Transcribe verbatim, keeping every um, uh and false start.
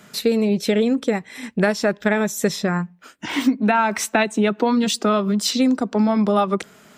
швейной вечеринки Даша отправилась в США. Да, кстати, я помню, что вечеринка, по-моему, была в